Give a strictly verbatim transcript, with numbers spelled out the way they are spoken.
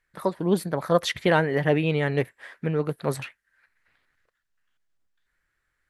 تاخد فلوس، انت ما خرجتش كتير عن الارهابيين يعني، من وجهة نظري.